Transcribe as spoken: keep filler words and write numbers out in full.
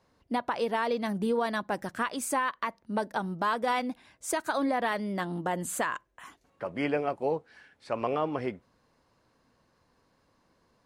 Napairali ng diwa ng pagkakaisa at mag-ambagan sa kaunlaran ng bansa. Kabilang ako sa mga mahigpit